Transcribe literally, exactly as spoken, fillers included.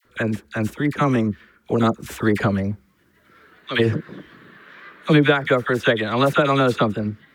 and and three coming, or not three coming. Let me let me back up for a second, unless I don't know something.